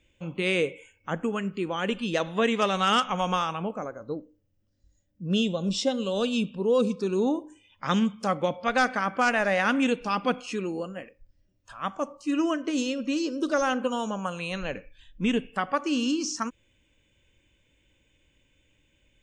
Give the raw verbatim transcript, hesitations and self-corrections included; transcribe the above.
ఉంటే అటువంటి వాడికి ఎవ్వరి వలన అవమానము కలగదు. మీ వంశంలో ఈ పురోహితులు అంత గొప్పగా కాపాడారయా, మీరు తాపత్యులు అన్నాడు. తాపత్యులు అంటే ఏమిటి, ఎందుకు అలా అంటున్నావు మమ్మల్ని అన్నాడు. మీరు తపతి